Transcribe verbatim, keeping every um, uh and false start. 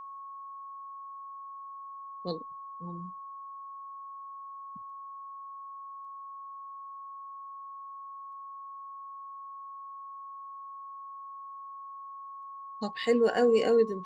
يلا. مم. طب حلو قوي قوي ده.